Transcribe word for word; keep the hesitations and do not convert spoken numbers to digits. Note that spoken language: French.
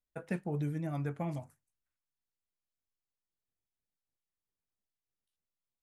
adapté pour devenir indépendant.